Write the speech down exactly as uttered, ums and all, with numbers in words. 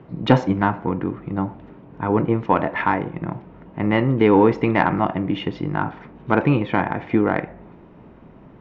just enough will do, you know. I won't aim for that high, you know. And then they always think that I'm not ambitious enough. But the thing is, right, I feel right,